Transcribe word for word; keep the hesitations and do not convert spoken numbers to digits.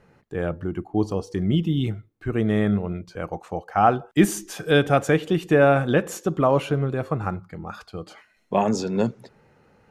Der blöde Kos aus den Midi-Pyrenäen und der Roquefort Cahl ist äh, tatsächlich der letzte Blauschimmel, der von Hand gemacht wird. Wahnsinn, ne?